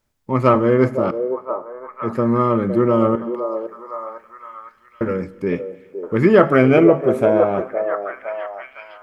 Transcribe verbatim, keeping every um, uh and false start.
Vamos a ver esta, esta nueva aventura, a ver, pero este, pues sí, aprenderlo pues a